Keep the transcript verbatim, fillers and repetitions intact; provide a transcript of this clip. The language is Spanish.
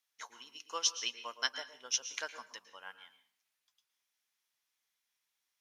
y jurídicos de importancia filosófica contemporánea.